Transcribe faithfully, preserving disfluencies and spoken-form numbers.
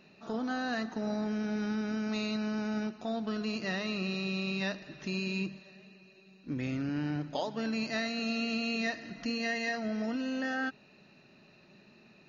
خَلَقْنَاكُم مِّن قَبْلِ أَن يَأْتِيَ مِن قَبْلِ أَن يَأْتِيَ يَوْمٌ لَّا